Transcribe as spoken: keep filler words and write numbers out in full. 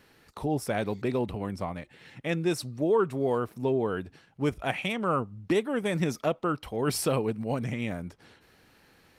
Cool saddle, big old horns on it. And this war dwarf lord with a hammer bigger than his upper torso in one hand.